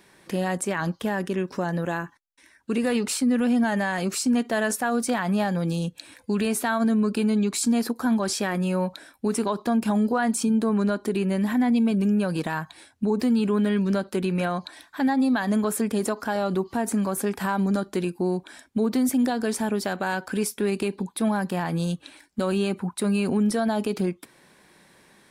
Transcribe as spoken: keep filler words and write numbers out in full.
대하지 않게 하기를 구하노라. 우리가 육신으로 행하나 육신에 따라 싸우지 아니하노니 우리의 싸우는 무기는 육신에 속한 것이 아니요 오직 어떤 견고한 진도 무너뜨리는 하나님의 능력이라. 모든 이론을 무너뜨리며 하나님 아는 것을 대적하여 높아진 것을 다 무너뜨리고 모든 생각을 사로잡아 그리스도에게 복종하게 하니 너희의 복종이 온전하게 될